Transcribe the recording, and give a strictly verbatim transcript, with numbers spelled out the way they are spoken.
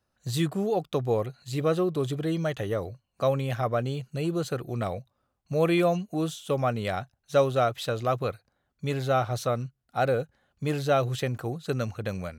जिगु अक्टबर जिबाजौ द'जिब्रै मायथाइयाव गावनि हाबानि नै बोसोर उनाव मरियम-उज-जमानीआ जावजा फिसाज्लाफोर मिर्जा हासन आरो मिर्जा हुसैनखौ जोनोम होदोंमोन।